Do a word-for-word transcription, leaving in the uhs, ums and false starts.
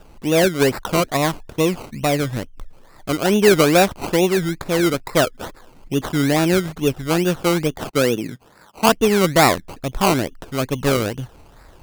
leg was cut off close by the hip, and under the left shoulder he carried a crutch, which he managed with wonderful dexterity, hopping about upon it like a bird.